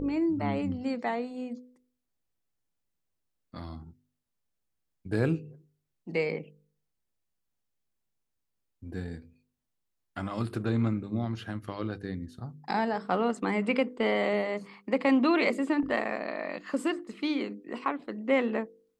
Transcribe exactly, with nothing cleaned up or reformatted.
من بعيد مم. لبعيد. اه. دال. دال. دال. انا قلت دايما دموع، مش هينفع اقولها تاني صح؟ اه لا خلاص، ما هي دي كانت، ده كان دوري اساسا، انت خسرت فيه حرف الدال ده.